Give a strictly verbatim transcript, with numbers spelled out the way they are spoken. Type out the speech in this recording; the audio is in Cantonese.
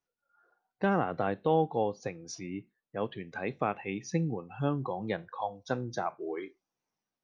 加拿大多個城市有團體發起聲援香港人抗爭集會